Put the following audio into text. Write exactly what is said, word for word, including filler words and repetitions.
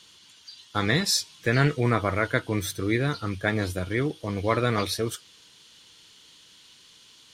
A més, tenen una barraca construïda amb canyes de riu on guarden els seus